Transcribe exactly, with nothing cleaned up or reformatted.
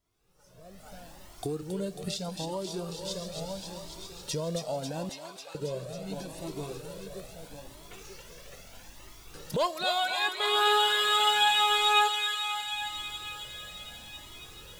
قربونت بشم آقا جان، جان عالم مولای من